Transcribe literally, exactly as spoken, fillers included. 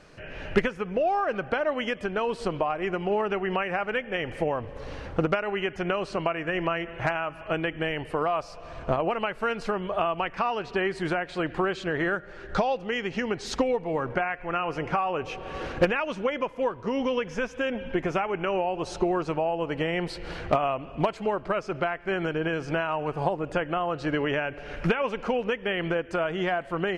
Because the more and the better we get to know somebody, the more that we might have a nickname for them. Or the better we get to know somebody, they might have a nickname for us. Uh, one of my friends from uh, my college days, who's actually a parishioner here, called me the human scoreboard back when I was in college. And that was way before Google existed, because I would know all the scores of all of the games. Um, much more impressive back then than it is now with all the technology that we had. But that was a cool nickname that uh, he had for me.